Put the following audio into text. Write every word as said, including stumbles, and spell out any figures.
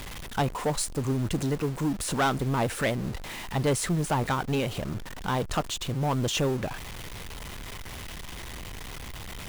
I crossed the room to the little group surrounding my friend, and as soon as I got near him, I touched him on the shoulder.